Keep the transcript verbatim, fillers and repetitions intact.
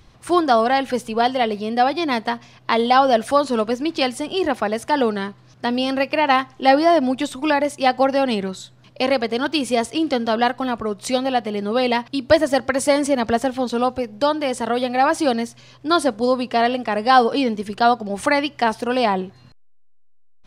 fundadora del Festival de la Leyenda Vallenata, al lado de Alfonso López Michelsen y Rafael Escalona. También recreará la vida de muchos juglares y acordeoneros. R P T Noticias intentó hablar con la producción de la telenovela y pese a hacer presencia en la Plaza Alfonso López, donde desarrollan grabaciones, no se pudo ubicar al encargado, identificado como Freddy Castro Leal.